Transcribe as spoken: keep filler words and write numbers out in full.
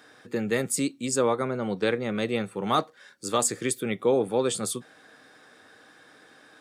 тенденции и залагаме на модерния медиен формат. С вас е Христо Николов, водещ на сутрин.